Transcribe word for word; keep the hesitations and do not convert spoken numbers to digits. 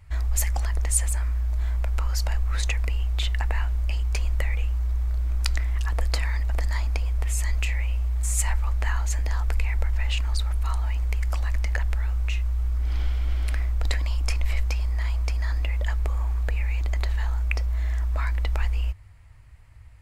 was eclecticism proposed by Worcester Beach about eighteen thirty. At the turn of the nineteenth century, several thousand healthcare professionals were following the eclectic approach. Between eighteen fifty and nineteen hundred, a boom period developed, marked by the